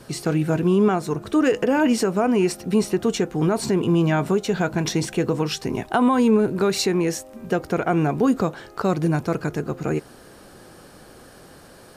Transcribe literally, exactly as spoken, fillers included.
Historii Warmii i Mazur, który realizowany jest w Instytucie Północnym imienia Wojciecha Kętrzyńskiego w Olsztynie. A moim gościem jest dr Anna Bójko, koordynatorka tego projektu.